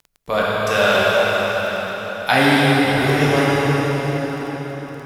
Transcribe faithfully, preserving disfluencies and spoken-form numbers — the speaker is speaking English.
But uh, I really like